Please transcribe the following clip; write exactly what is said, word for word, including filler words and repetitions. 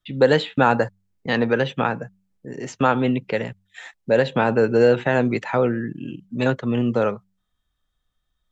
بلاش مع ده، يعني بلاش مع ده. اسمع مني الكلام. بلاش مع ده، ده, ده فعلا بيتحول مية وتمانين درجة.